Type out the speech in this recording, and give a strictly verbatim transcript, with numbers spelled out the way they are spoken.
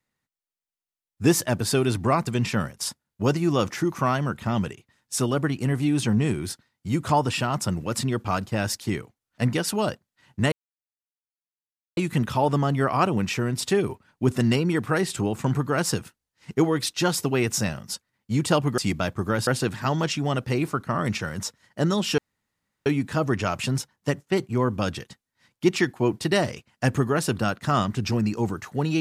This episode is brought to Insurance. Whether you love true crime or comedy, celebrity interviews or news, you call the shots on what's in your podcast queue. And guess what? Now you can call them on your auto insurance too with the Name Your Price tool from Progressive. It works just the way it sounds. You tell Progressive by Progressive how much you want to pay for car insurance, and they'll show you coverage options that fit your budget. Get your quote today at progressive dot com to join the over twenty-eight